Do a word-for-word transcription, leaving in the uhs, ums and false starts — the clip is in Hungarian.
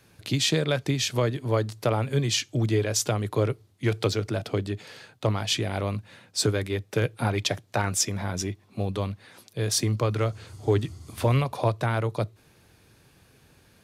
kísérlet is, vagy, vagy talán ön is úgy érezte, amikor jött az ötlet, hogy Tamási Áron szövegét állítsák táncszínházi módon színpadra, hogy vannak határok a